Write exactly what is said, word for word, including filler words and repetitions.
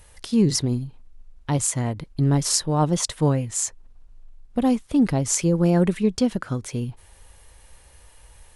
"Excuse me," I said in my suavest voice, "but I think I see a way out of your difficulty."